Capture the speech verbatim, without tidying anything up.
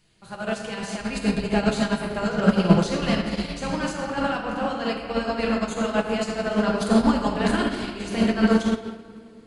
Trabajadores que se han visto implicados se han afectado lo mínimo posible. Según ha asegurado la portavoz del equipo de gobierno, Consuelo García, se trata de una cuestión muy compleja y se está intentando